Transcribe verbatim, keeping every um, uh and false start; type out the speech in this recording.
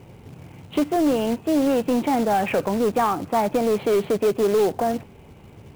十四名近日进站的手工艺匠，在健力士世界纪录关